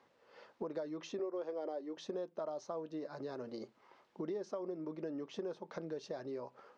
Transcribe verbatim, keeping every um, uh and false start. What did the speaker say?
우리가 육신으로 행하나 육신에 따라 싸우지 아니하노니 우리의 싸우는 무기는 육신에 속한 것이 아니요